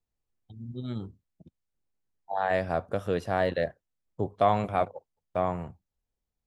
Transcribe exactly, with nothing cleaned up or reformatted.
อืมใช่ครับก็คือใช่เลยถูกต้องครับถูกต้อง